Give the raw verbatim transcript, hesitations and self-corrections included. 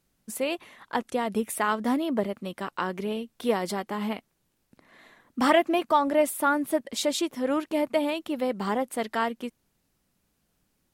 से अत्यधिक सावधानी बरतने का आग्रह किया जाता है। भारत में कांग्रेस सांसद शशि थरूर कहते हैं कि वे भारत सरकार की